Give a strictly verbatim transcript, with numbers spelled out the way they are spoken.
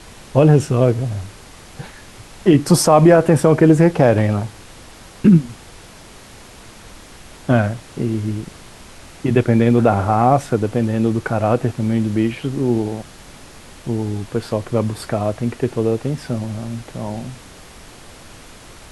Olha só, cara. E tu sabe a atenção que eles requerem, né? É, e, e dependendo da raça, dependendo do caráter também do bicho, o, o pessoal que vai buscar tem que ter toda a atenção, né? Então,